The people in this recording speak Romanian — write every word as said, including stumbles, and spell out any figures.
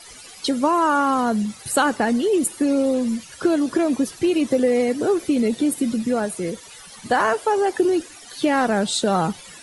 ceva satanist, că lucrăm cu spiritele, în fine, chestii dubioase. Dar faza că nu e chiar așa.